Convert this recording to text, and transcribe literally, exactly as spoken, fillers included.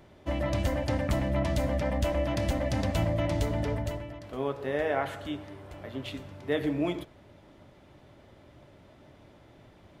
Então eu até acho que a gente deve muito